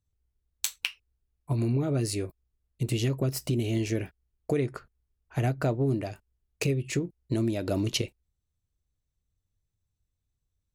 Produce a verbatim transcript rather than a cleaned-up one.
Omu mwabazyo nitwijja kuba tutiineho enjura kureka hariho akabunda k'ebicu n'omuyaga mukye.